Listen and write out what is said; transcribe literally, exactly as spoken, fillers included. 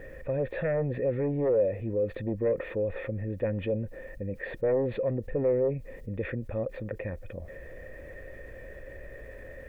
Five times every year he was to be brought forth from his dungeon and exposed on the pillory in different parts of the capital.